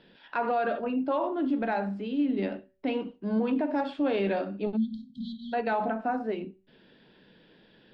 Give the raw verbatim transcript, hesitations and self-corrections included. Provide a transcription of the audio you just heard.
Agora, o entorno de Brasília tem muita cachoeira e muito legal para fazer.